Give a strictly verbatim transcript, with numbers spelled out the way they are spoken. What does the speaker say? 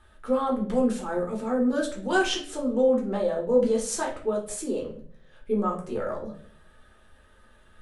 Grand bonfire of our most worshipful Lord Mayor will be a sight worth seeing, remarked the Earl.